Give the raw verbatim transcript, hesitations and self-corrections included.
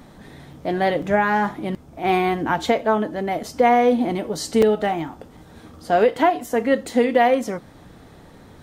and let it dry. And, and I checked on it the next day and it was still damp. So it takes a good two days or